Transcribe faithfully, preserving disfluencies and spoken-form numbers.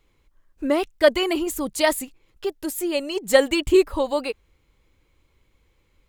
ਮੈਂ ਕਦੇ ਨਹੀਂ ਸੋਚਿਆ ਸੀ ਕੀ ਤੁਸੀਂ ਇੰਨੀ ਜਲਦੀ ਠੀਕ ਹੋਵੋਗੇ।